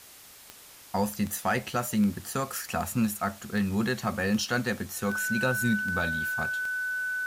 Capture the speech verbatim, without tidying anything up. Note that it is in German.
Aus den zweiklassigen Bezirksklassen ist aktuell nur der Tabellenstand der Bezirksliga Süd überliefert.